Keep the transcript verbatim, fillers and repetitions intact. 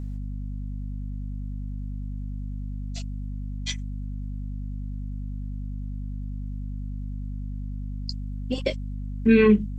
Iya. Hmm.